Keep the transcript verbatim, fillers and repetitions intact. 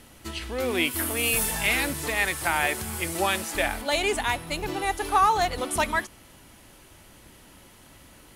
Truly cleaned and sanitized in one step. Ladies, I think I'm gonna have to call it. It looks like Mark's